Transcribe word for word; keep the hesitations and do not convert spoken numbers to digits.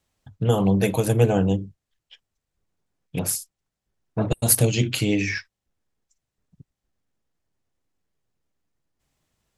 Não, não tem coisa melhor, né? Nossa, um pastel de queijo.